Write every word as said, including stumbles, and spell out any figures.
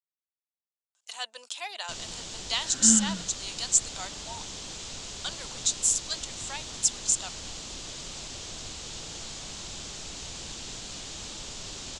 It had been carried out and had been dashed savagely against the garden wall, under which its splintered fragments were discovered.